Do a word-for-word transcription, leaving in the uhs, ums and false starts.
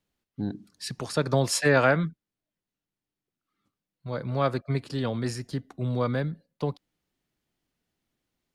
Mmh. C'est pour ça que dans le C R M ouais, moi avec mes clients, mes équipes ou moi-même, tant